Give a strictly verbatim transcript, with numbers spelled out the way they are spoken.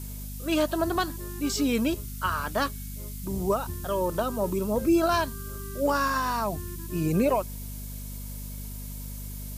Lihat teman-teman, di sini ada dua roda mobil-mobilan. Wow, ini roda